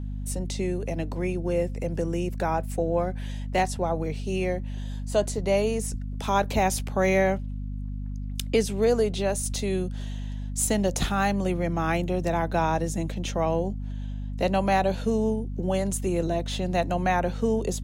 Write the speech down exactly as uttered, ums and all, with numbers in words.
listen to and agree with and believe God for. That's why we're here. So today's podcast prayer is really just to send a timely reminder that our God is in control, that no matter who wins the election, that no matter who is